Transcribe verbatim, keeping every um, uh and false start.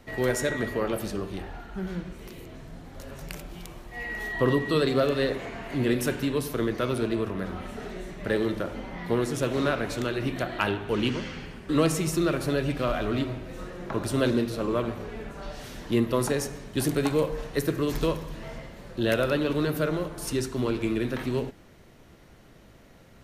puede hacer mejorar la fisiología. Uh-huh. Producto derivado de ingredientes activos fermentados de olivo y romero. Pregunta, ¿conoces alguna reacción alérgica al olivo? No existe una reacción alérgica al olivo, porque es un alimento saludable. Y entonces, yo siempre digo, este producto le hará daño a algún enfermo si es como el ingrediente activo